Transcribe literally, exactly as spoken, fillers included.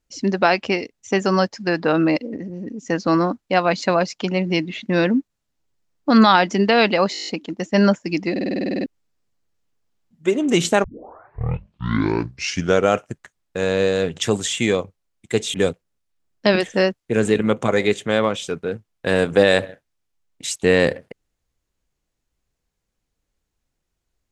Şimdi belki sezon açılıyor, dövme e, sezonu yavaş yavaş gelir diye düşünüyorum. Onun haricinde öyle, o şekilde. Senin nasıl gidiyor? Benim de işler bir şeyler artık eee, çalışıyor. Birkaç milyon. Evet, evet. Biraz elime para geçmeye başladı. Eee, ve işte